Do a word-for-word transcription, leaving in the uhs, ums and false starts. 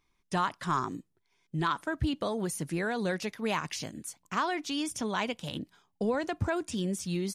dot com. Not for people with severe allergic reactions, allergies to lidocaine, or the proteins used